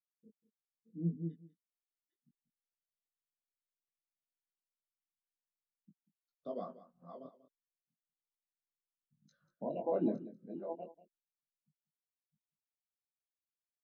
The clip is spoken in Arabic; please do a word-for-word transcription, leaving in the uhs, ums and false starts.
طبعا طبعا. وانا بقول لك اللغه